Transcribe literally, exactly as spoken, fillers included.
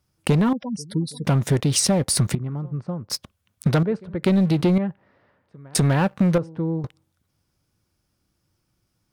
Genau das tust du dann für dich selbst und für niemanden sonst. Und dann wirst du beginnen, die Dinge zu merken, dass du